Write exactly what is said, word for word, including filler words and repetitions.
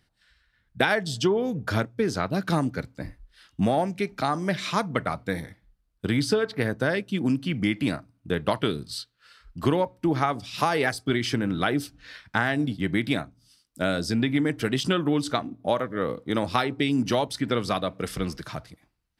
Dads जो घर पे ज्यादा काम करते हैं, मॉम के काम में हाथ बटाते हैं, रिसर्च कहता है कि उनकी बेटियां, their daughters, grow up to have high aspiration in life, and ये बेटियां uh, जिंदगी में ट्रेडिशनल रोल्स कम और you know high paying jobs की तरफ ज्यादा प्रेफरेंस दिखाती हैं.